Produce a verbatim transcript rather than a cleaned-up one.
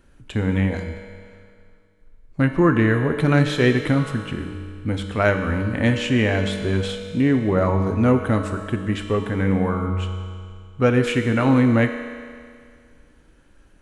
to an end. My poor dear, what can I say to comfort you? Miss Clavering, as she asked this, knew well that no comfort could be spoken in words, but if she could only make